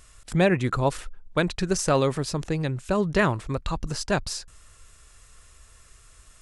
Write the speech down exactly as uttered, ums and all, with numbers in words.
Smerdyakov went to the cellar for something and fell down from the top of the steps.